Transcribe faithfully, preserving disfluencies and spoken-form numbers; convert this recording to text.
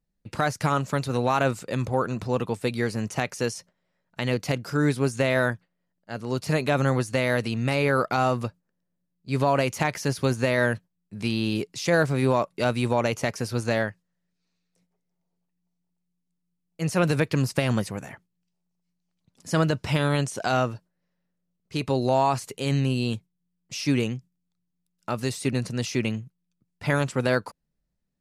press conference with a lot of important political figures in Texas. I know Ted Cruz was there. Uh, the lieutenant governor was there. The mayor of Uvalde, Texas was there. The sheriff of, Uval- of Uvalde, Texas was there. And some of the victims' families were there. Some of the parents of people lost in the shooting, of the students in the shooting, parents were there.